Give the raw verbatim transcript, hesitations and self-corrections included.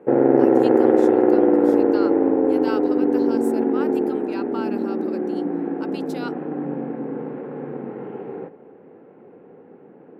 अधिकं शुल्कं गृह्यताम् यदा भवतः सर्वाधिकं व्यापारः भवति, अपि च